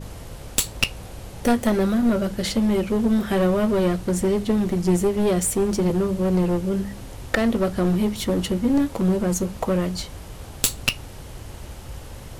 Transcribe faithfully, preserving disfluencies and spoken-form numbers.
Tata na maama bakashemererwa obu muhara waabo yakozire gye omu bigyezo ebi yasingire n'obubonero buna kandi bakamuha ebicoco bina kumwebaza okukora gye.